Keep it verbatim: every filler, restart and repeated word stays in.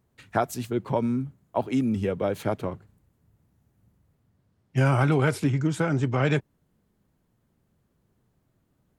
Herzlich willkommen auch Ihnen hier bei Fair Talk. Ja, hallo, herzliche Grüße an Sie beide.